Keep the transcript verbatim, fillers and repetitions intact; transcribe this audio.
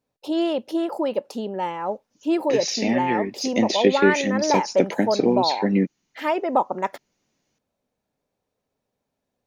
พี่ พี่คุยกับทีมแล้ว พี่คุย The กับทีมแล้ว standards ทีมบอกว่า ว่านนั่น institution แหละ sets เป็ the นคนบ principles อก for new ให้ไปบอกกับนัก